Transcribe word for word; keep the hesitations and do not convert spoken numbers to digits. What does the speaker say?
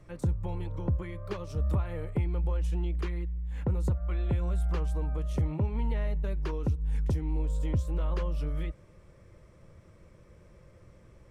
Пальцы помнят губы и кожу, твое имя больше не греет. Оно запылилось в прошлом, почему меня это гложет? К чему снишься на ложе, ведь